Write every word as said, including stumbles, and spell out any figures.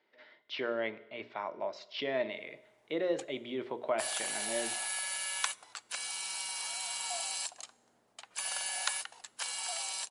during a fat loss journey? It is a beautiful question, and there's